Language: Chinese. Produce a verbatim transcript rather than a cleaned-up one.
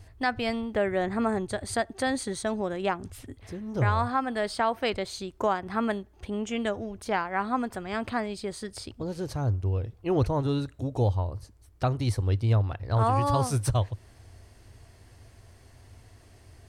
那边的人他们很真真实生活的样子，真的、哦，然后他们的消费的习惯，他们平均的物价，然后他们怎么样看一些事情。哦，那这差很多哎，因为我通常就是 Google 好当地什么一定要买，然后我就去超市找。哦